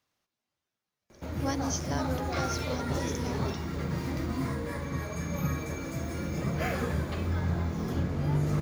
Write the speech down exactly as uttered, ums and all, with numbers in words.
One is loved plus one is loved.